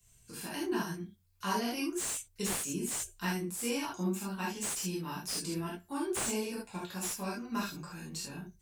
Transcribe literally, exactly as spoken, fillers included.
zu verändern. Allerdings ist dies ein sehr umfangreiches Thema, zu dem man unzählige Podcast-Folgen machen könnte.